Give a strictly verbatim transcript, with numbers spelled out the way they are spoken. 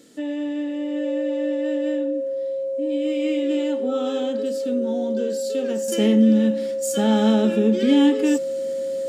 Et les rois de ce monde sur la scène savent bien que